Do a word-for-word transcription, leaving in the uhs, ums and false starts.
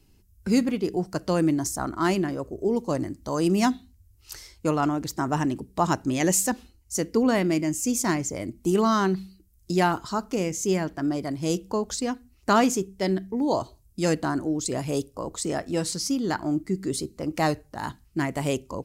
Hybridiuhkatoiminnassa on aina joku ulkoinen toimija, jolla on oikeastaan vähän niin kuin pahat mielessä. Se tulee meidän sisäiseen tilaan ja hakee sieltä meidän heikkouksia tai sitten luo joitain uusia heikkouksia, joissa sillä on kyky sitten käyttää näitä heikkouksia